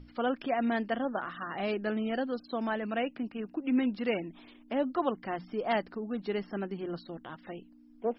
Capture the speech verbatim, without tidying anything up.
falalkii ammaan darrada ahaa ee dhalinyarada Soomaali Mareykanka ay ku dhiman jireen ee gobolkaasi aadka uga jiray sanadihii la soo dhaafay.